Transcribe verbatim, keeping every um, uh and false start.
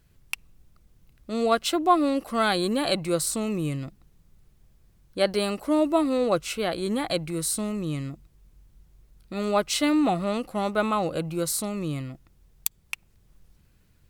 Nwɔtwe bɔ ho nkron a yenya aduɔson mmienu. Yɛde nkron bɔ ho nwɔtwe a yenya aduɔson mmienu. Nwɔtwe mmɔ ho nkron bɛma wo aduɔson mmienu.